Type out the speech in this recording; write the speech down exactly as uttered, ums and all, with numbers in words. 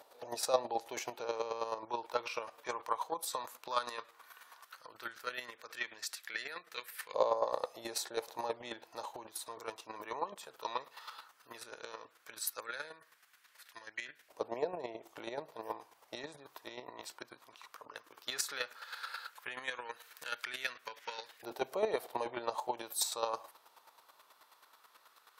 Nissan был точно был также первопроходцем в плане удовлетворения потребностей клиентов. Если автомобиль находится на гарантийном ремонте, то мы предоставляем автомобиль подменный, и клиент на нем ездит и не испытывает никаких проблем. Если, к примеру, клиент попал в ДТП и автомобиль находится